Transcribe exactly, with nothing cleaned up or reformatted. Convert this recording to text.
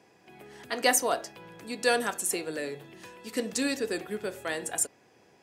And guess what? You don't have to save alone. You can do it with a group of friends as